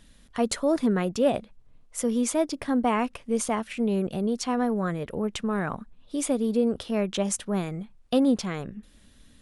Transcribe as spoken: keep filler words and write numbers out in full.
I told him I did, so he said to come back this afternoon anytime I wanted or tomorrow. He said he didn't care just when, anytime.